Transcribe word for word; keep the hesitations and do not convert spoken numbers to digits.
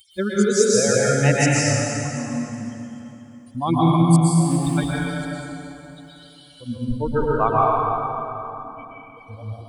There exists there immense mongoose and tigers from the Porter Flower.